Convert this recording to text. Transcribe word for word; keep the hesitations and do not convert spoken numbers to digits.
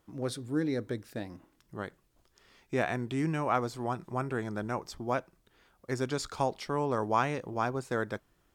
was really a big thing. Right. Yeah, and do you know, I was won- wondering in the notes, what, is it just cultural, or why why was there a... De-